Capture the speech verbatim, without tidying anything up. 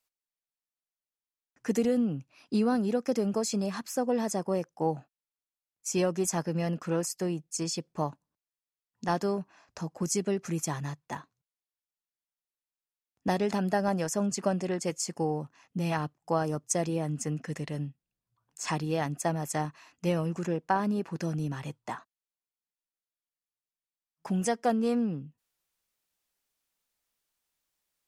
그들은 이왕 이렇게 된 것이니 합석을 하자고 했고 지역이 작으면 그럴 수도 있지 싶어 나도 더 고집을 부리지 않았다. 나를 담당한 여성 직원들을 제치고 내 앞과 옆자리에 앉은 그들은 자리에 앉자마자 내 얼굴을 빤히 보더니 말했다. 공 작가님,